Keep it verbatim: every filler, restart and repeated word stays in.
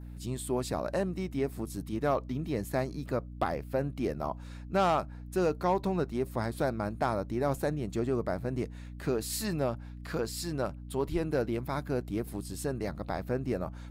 已经缩小了 ，A M D 跌幅只跌掉 零点三一 个百分点哦。那这个高通的跌幅还算蛮大的，跌到 三点九九 个百分点。可是呢，可是呢，昨天的联发科跌幅只剩两个百分点了。